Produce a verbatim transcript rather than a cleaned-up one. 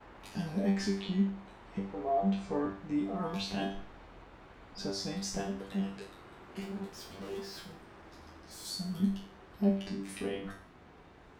and execute a command for the arm stamp. So same stamp and in its place some active frame.